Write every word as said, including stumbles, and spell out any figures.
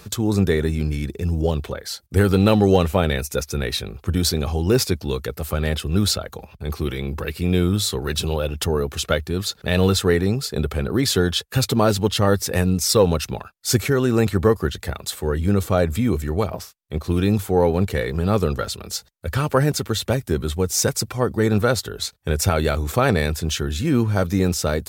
the tools and data you need in one place. They're the number one finance destination, producing a holistic look at the financial news cycle, including breaking news, original editorial perspectives, analyst ratings, independent research, customizable charts, and so much more. Securely link your brokerage accounts for a unified view of your wealth, including four oh one k and other investments. A comprehensive perspective is what sets apart great investors, and it's how Yahoo Finance ensures you have the insight